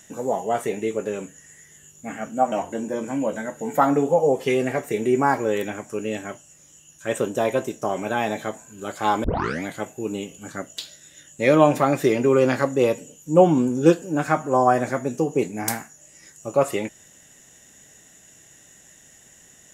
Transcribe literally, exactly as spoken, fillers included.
เขาบอกว่าเสียงดีกว่าเดิมนะครับนอกดอกเดิมๆทั้งหมดนะครับผมฟังดูก็โอเคนะครับเสียงดีมากเลยนะครับตัวนี้ครับใครสนใจก็ติดต่อมาได้นะครับราคาไม่แพงนะครับคู่นี้นะครับเดี๋ยวลองฟังเสียงดูเลยนะครับเบสนุ่มลึกนะครับลอยนะครับเป็นตู้ปิดนะฮะแล้วก็เสียง